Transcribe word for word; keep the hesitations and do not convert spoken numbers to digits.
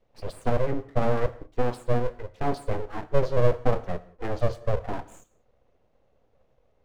So sodium chloride, potassium, and calcium are easily filtered in just four cups.